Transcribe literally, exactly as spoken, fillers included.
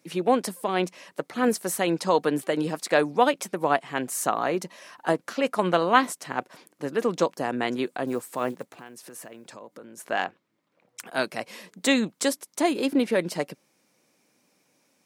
If you want to find the plans for Saint Albans, then you have to go right to the right-hand side, uh, click on the last tab, the little drop-down menu, and you'll find the plans for Saint Albans there. Okay, do just take, even if you only take a